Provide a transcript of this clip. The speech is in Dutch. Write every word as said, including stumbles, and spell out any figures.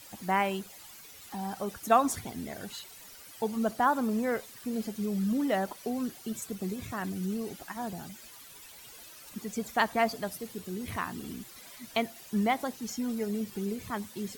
bij uh, ook transgenders. Op een bepaalde manier vinden ze het heel moeilijk om iets te belichamen hier op aarde. Want het zit vaak juist in dat stukje belichaming. En met dat je ziel hier niet belichaamd is